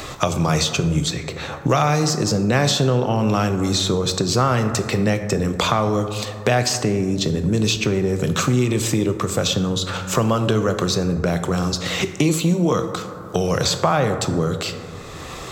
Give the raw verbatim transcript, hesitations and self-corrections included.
of Maestro Music. Rise is a national online resource designed to connect and empower backstage and administrative and creative theater professionals from underrepresented backgrounds. If you work or aspire to work